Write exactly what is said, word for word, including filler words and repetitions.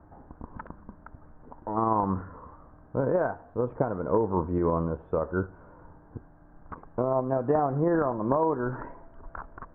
Um, but yeah, so that's kind of an overview on this sucker. Um, now down here on the motor,